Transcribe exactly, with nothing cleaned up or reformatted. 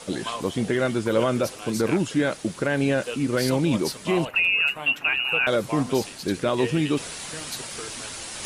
Los integrantes de la banda son de Rusia, Ucrania y Reino Unido, quien al punto de Estados Unidos.